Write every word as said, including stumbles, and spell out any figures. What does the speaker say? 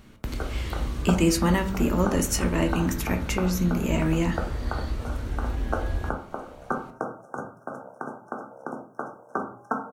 It is one of the oldest surviving structures in the area.